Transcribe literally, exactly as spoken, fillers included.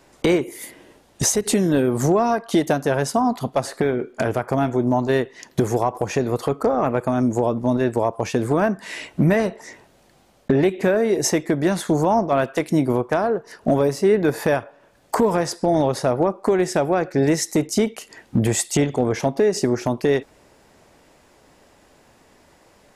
Et c'est une voie qui est intéressante parce qu'elle va quand même vous demander de vous rapprocher de votre corps, elle va quand même vous demander de vous rapprocher de vous-même, mais l'écueil, c'est que bien souvent, dans la technique vocale, on va essayer de faire correspondre sa voix, coller sa voix avec l'esthétique du style qu'on veut chanter. Si vous chantez